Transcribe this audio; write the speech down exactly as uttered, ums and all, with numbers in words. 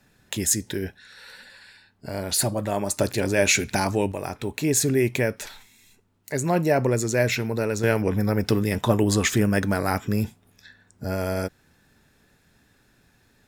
készítő szabadalmaztatja az első távolba látó készüléket. Ez nagyjából ez az első modell, ez olyan volt, mint amit tudod ilyen kalózos filmekben látni.